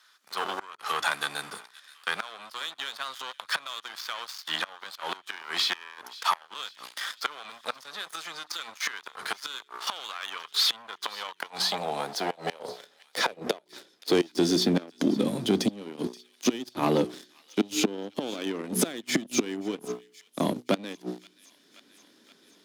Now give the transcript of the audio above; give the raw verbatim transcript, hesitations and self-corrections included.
说乌俄和谈等等的。对，那我们昨天有点像说看到这个消息，然后我跟小鹿就有一些讨论，所以我们我们呈现的资讯是正确的，可是后来有新的重要更新，我们这边没有看到，所以这是现在要补的。就听友有追查了，就是说后来有人再去追问啊，班内